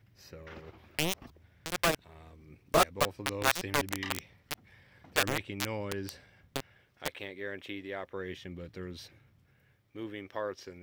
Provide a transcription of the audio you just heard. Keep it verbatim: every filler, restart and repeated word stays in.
So, um, yeah, both of those seem to be, they're making noise. I can't guarantee the operation, but there's moving parts in